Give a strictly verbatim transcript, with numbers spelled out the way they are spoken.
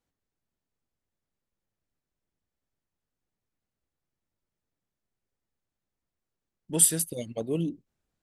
بص يا اسطى، هم دول